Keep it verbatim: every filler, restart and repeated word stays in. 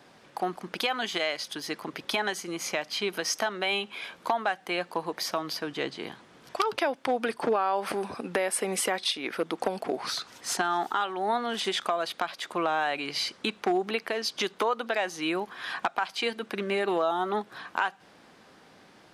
com, com pequenos gestos e com pequenas iniciativas, também combater a corrupção no seu dia a dia. Qual que é o público-alvo dessa iniciativa, do concurso? São alunos de escolas particulares e públicas de todo o Brasil, a partir do primeiro ano até